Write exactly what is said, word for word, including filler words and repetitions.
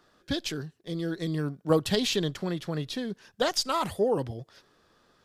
pitcher in your in your rotation in twenty twenty-two, that's not horrible.